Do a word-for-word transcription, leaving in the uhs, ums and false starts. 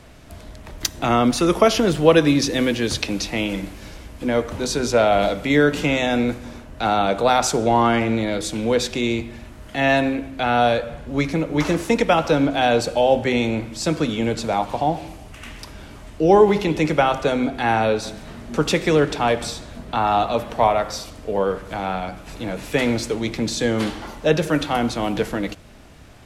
Um, so the question is, what do these images contain? You know, this is a beer can, a glass of wine, you know, some whiskey, and uh, we can we can think about them as all being simply units of alcohol, or we can think about them as particular types uh, of products or uh, you know things that we consume at different times on different occasions.